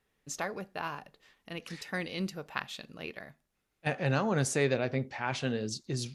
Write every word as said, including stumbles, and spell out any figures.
Start with that, and it can turn into a passion later. And I want to say that I think passion is, is